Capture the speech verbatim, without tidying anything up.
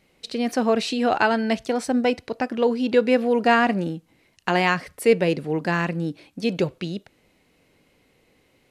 Ještě něco horšího, ale nechtěla jsem být po tak dlouhý době vulgární. Ale já chci být vulgární. Jdi do píp.